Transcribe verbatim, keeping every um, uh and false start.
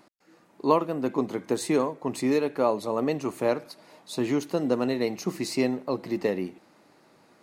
L'òrgan de contractació considera que els elements oferts s'ajusten de manera insuficient al criteri.